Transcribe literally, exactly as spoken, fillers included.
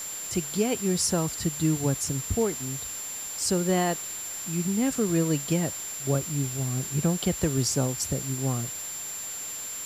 to get yourself to do what's important so that you never really get what you want. You don't get the results that you want.